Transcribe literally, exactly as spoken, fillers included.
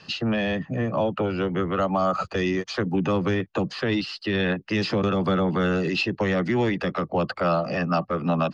Prosiliśmy o to, żeby w ramach tej przebudowy to przejście pieszo-rowerowe się pojawiło i taka kładka na pewno na